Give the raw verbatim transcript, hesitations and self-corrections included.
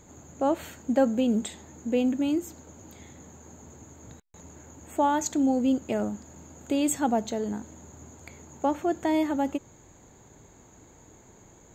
Puff the wind. Wind means fast moving air, तेज हवा चलना. Puff होता है हवा के